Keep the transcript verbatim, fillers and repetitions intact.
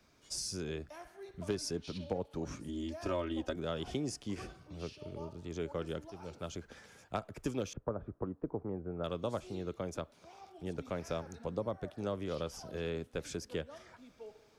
z wysyp botów i trolli i tak dalej chińskich, jeżeli chodzi o aktywność naszych, aktywność naszych polityków międzynarodowa się nie do końca, nie do końca podoba Pekinowi oraz te wszystkie